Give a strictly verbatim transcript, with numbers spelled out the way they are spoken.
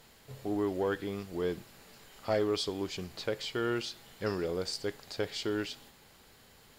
we were working with high resolution textures and realistic textures.